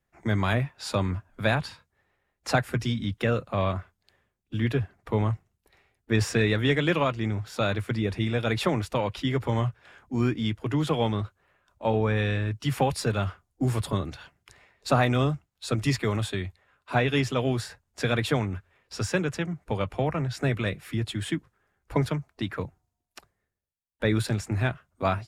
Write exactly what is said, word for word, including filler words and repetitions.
med mig som vært. Tak fordi I gad at lytte på mig. Hvis øh, jeg virker lidt rørt lige nu, så er det fordi, at hele redaktionen står og kigger på mig ude i producerrummet, og øh, de fortsætter ufortrødent. Så har I noget, som de skal undersøge. Har I ris eller ros til redaktionen, så send det til dem på reporterne snabel-a to fire syv punktum d k. Bag udsendelsen her var